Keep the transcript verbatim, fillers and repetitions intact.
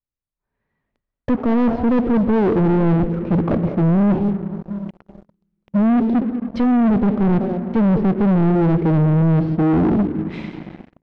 だからそれとどう折り合いをつけるかですよね。人気ジャンルだからって載せてもいいわけでもないし、